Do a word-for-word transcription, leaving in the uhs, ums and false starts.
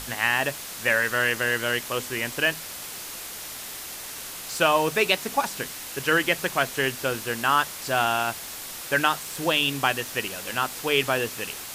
had very, very, very, very close to the incident. So they get sequestered. The jury gets sequestered, so they're not, uh, they're not swayed by this video. They're not swayed by this video.